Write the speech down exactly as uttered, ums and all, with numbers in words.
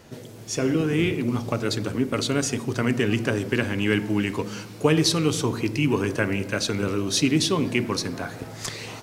Se habló de unas cuatrocientas mil personas justamente en listas de esperas a nivel público. ¿Cuáles son los objetivos de esta administración de reducir eso? ¿En qué porcentaje?